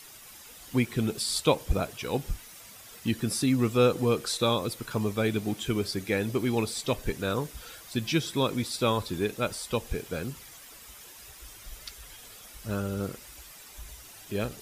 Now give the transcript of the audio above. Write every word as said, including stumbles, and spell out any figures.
we can stop that job. You can see revert work start has become available to us again, but we want to stop it now. So just like we started it, let's stop it then. Uh, yeah,